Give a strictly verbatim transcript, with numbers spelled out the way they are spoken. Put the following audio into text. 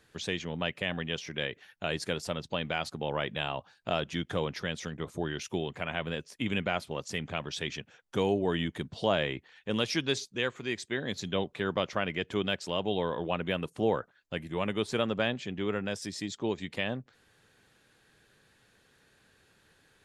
conversation with Mike Cameron yesterday. Uh, he's got a son that's playing basketball right now, uh, JUCO, and transferring to a four-year school, and kind of having that, even in basketball, that same conversation. Go where you can play, unless you're this there for the experience and don't care about trying to get to a next level or, or want to be on the floor. Like, if you want to go sit on the bench and do it at an S E C school, if you can,